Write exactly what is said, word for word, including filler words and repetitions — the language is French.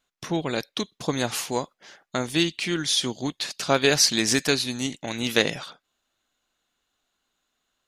Pour la toute première fois, un véhicule sur route traverse les États-Unis en hiver.